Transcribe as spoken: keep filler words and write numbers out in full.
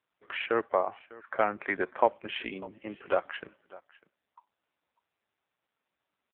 Sherpa is currently the top machine in production.